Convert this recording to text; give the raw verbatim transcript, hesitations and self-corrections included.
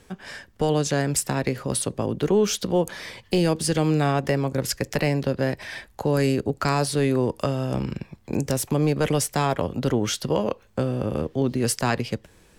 položajem starijih osoba u društvu i obzirom na demografske trendove koji ukazuju um, da smo mi vrlo staro društvo, uh, udio starih je